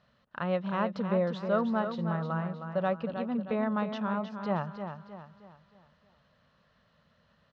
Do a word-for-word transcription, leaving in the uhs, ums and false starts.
I have had to bear so much in my life that I could even bear my child's death.